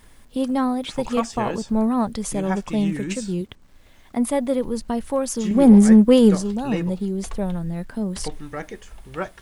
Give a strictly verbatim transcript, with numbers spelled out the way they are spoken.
He acknowledged that he had fought with Morant to settle the claim for tribute, and said that it was by force of winds and waves alone that he was thrown on their coast. Open bracket, rect